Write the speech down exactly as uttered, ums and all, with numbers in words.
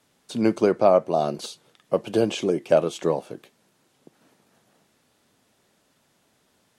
nuclear power plants are potentially catastrophic.